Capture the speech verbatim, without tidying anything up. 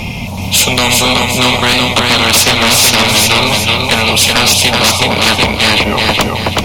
Su nombre, nombre aparece más a menudo en los casi bajo el imperio.